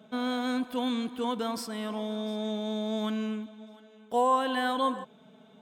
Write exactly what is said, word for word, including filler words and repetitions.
وأنتم تبصرون قال رب